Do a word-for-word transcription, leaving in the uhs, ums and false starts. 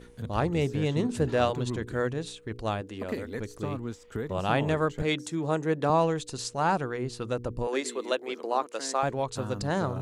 I may be an infidel, Mister Curtis, replied the okay, other quickly, but I never paid two hundred dollars to Slattery so that the police would let me block the sidewalks of the town.